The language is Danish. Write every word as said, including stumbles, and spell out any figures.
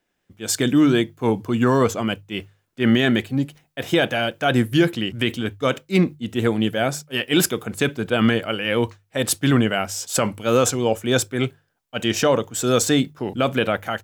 bliver skældt ud ikke, på, på Euros om, at det, det er mere mekanik, at her, der, der er det virkelig viklet godt ind i det her univers, og jeg elsker konceptet der med at lave, have et spilunivers, som breder sig ud over flere spil, og det er sjovt at kunne sidde og se på Love Letter-karakterer,